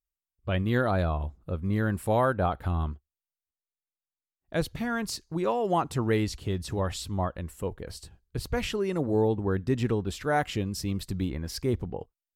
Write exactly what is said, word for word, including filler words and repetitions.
by Nir Eyal of near and far dot com. As parents, we all want to raise kids who are smart and focused, especially in a world where digital distraction seems to be inescapable.